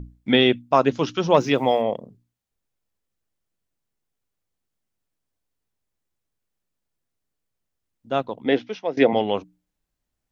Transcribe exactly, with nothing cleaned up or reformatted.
Mais par défaut, je peux choisir mon... D'accord, mais je peux choisir mon logement.